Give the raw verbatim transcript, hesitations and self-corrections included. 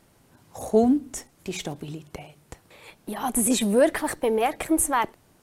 kommt die Stabilität. Ja, das ist wirklich bemerkenswert.